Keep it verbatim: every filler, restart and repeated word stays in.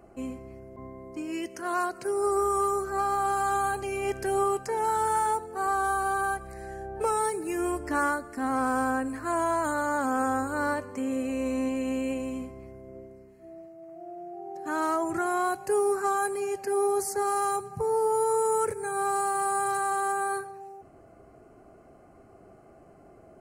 Citra Tuhan itu tepat menyukakan hati. Taurat Tuhan itu sempurna